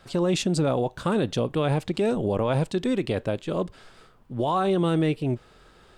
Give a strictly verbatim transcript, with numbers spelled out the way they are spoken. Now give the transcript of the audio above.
calculations about what kind of job do I have to get, or what do I have to do to get that job? Why am I making